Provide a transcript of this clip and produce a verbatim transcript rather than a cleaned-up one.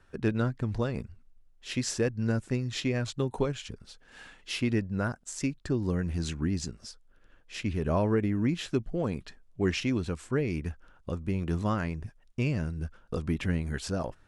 did not complain. She said nothing. She asked no questions. She did not seek to learn his reasons. She had already reached the point where she was afraid of being divined and of betraying herself.